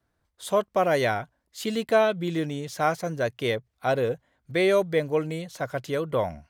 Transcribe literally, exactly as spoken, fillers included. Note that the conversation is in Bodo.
सतपाड़ाया चिलिका बिलोनि सा-सानजा केप आरो बे अफ बेंगलनि साखाथियाव दं।